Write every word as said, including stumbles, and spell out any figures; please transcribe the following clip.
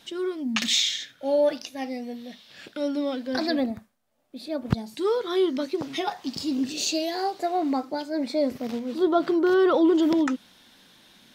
Açıyorum. Oo iki tane öldü. Öldüm arkadaşlar. Al beni. Bir şey yapacağız. Dur hayır bakayım. Hemen ikinci şeyi al tamam bak ben sana bir şey yaparım. Dur bakın böyle olunca ne oluyor?